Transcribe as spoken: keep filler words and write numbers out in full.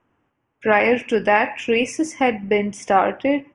Prior to that, races had been started.